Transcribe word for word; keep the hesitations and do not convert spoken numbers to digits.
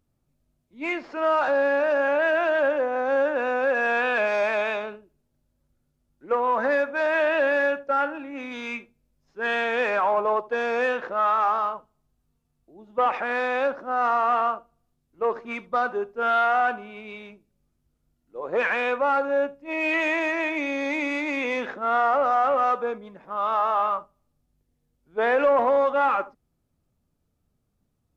İsrail lohe betali se'olotecha uzbahecha lo chibadtani lo he'evadticha bemincha velo hoga'ti